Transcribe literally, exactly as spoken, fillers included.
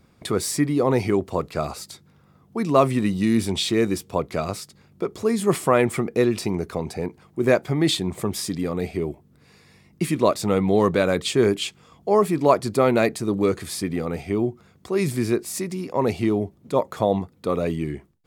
to a City on a Hill podcast. We'd love you to use and share this podcast, but please refrain from editing the content without permission from City on a Hill. If you'd like to know more about our church, or if you'd like to donate to the work of City on a Hill, please visit city on a hill dot com dot a u.